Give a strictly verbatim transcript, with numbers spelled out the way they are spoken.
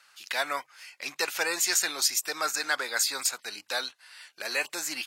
mexicano e interferencias en los sistemas de navegación satelital. La alerta es dirigida